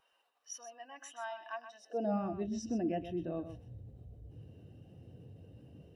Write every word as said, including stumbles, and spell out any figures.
So in the next line, I'm just gonna, we're just gonna get rid of